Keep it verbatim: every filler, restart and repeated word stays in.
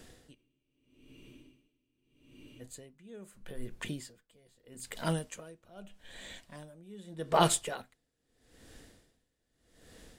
It's a beautiful piece of kit. It's on a tripod, and I'm using the Boss Jock